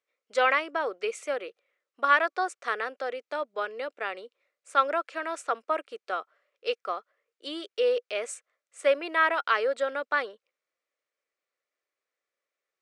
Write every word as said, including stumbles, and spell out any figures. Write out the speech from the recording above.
ଜଣାଇବା ଉଦ୍ଦେଶ୍ୟରେ ଭାରତ ସ୍ଥାନାନ୍ତରିତ ବନ୍ୟପ୍ରାଣୀ ସଂରକ୍ଷଣ ସମ୍ପର୍କିତ ଏକ ଇ ଏ ଏସ୍ ସେମିନାର ଆୟୋଜନ ପାଇଁ